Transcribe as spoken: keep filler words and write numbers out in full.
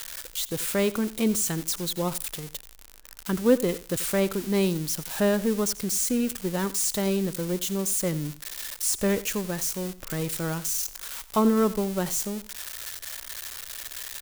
which the fragrant incense was wafted, and with it the fragrant names of her who was conceived without stain of original sin. Spiritual vessel, pray for us. Honourable vessel,